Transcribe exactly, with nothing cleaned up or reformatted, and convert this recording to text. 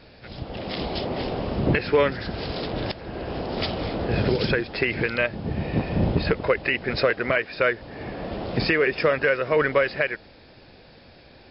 This one, this is what shows teeth in there. He's hooked quite deep inside the mouth, so you can see what he's trying to do is a holding by his head.